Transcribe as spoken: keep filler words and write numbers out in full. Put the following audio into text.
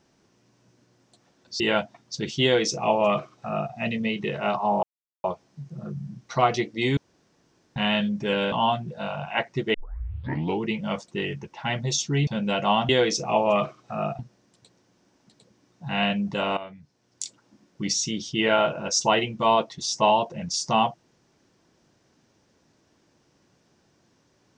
So yeah, so here is our uh, animated uh, our uh, project view, and uh, on uh, activate the loading of the the time history. Turn that on. Here is our uh, and um, we see here a sliding bar to start and stop.